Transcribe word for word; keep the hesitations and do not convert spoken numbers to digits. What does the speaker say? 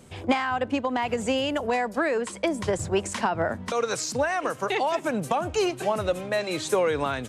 Now to People magazine, where Bruce is this week's cover. Go to the Slammer for Orphan Bunky, one of the many storylines